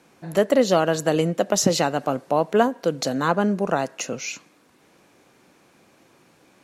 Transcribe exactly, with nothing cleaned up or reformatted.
Al cap de tres hores de lenta passejada pel poble tots anaven borratxos.